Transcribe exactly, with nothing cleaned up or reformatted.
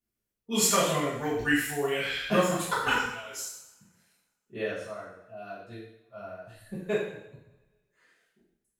We'll just touch on it real brief for you. Nothing too crazy, guys. Yeah, sorry. Uh, dude, uh,